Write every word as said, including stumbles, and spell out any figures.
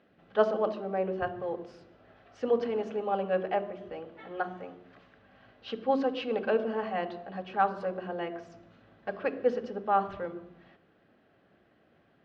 doesn't want to remain with her thoughts, simultaneously mulling over everything and nothing. She pulls her tunic over her head and her trousers over her legs. A quick visit to the bathroom,